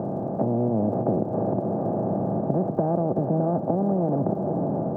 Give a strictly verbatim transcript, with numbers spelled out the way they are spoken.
in the United States. This battle is not only an important